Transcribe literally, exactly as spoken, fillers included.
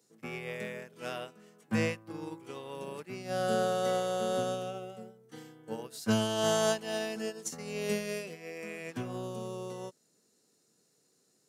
tierra de tu gloria. Hosana en el cielo.